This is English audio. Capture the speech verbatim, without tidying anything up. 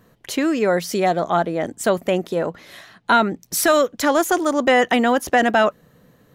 to your Seattle audience. So thank you. Um, so tell us a little bit. I know it's been about